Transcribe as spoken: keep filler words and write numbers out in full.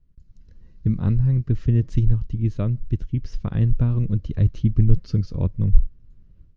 Im Anhang befindet sich noch die Gesamtbetriebsvereinbarung und die I T-Benutzungsordnung.